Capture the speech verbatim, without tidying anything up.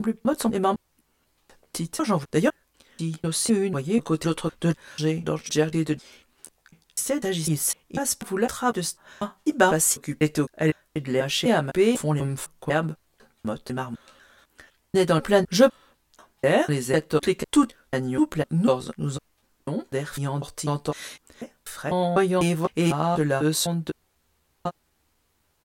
plus mode sont des mains. Petite, j'en veux d'ailleurs. Il y a aussi une voyez côté l'autre de j'ai dans le jardin de cette agisse. Il passe pour la trappe de ça. Il bat s'occuper tout. Elle est de lâcher à ma paix. Font les hommes. Mode et marme. Né dans le plan, je. Les êtres cliquent toutes. Agneau plein. Nous nous avons d'air en sorti en temps. Frais en voyant et voyant de la leçon de.